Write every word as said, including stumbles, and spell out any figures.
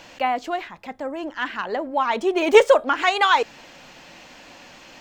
แกช่วยหาแคทเทอริงอาหารและไวน์ที่ดีที่สุดมาให้หน่อย